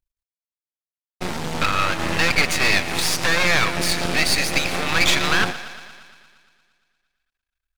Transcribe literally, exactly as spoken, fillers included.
Uh, negative. Stay out. This is the formation map.